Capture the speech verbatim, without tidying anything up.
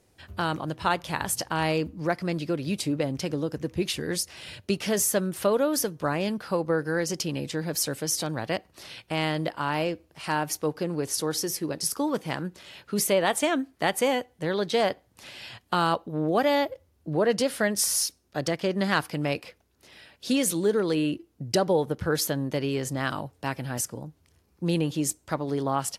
um, on the podcast, I recommend you go to YouTube and take a look at the pictures, because some photos of Bryan Kohberger as a teenager have surfaced on Reddit. And I have spoken with sources who went to school with him who say that's him. That's it. They're legit. Uh, what a what a difference a decade and a half can make. He is literally double the person that he is now back in high school, meaning he's probably lost